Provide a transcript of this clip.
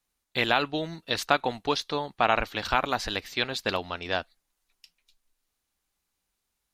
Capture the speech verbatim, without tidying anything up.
El álbum está compuesto para reflejar las elecciones de la humanidad.